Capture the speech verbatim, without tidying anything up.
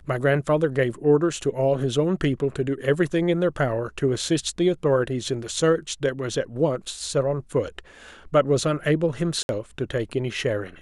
My grandfather gave orders to all his own people to do everything in their power to assist the authorities in the search that was at once set on foot, but was unable himself to take any share in it.